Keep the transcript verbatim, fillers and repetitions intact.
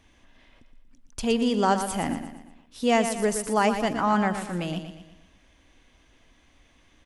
Tavy loves him. He has risked life and honor for me.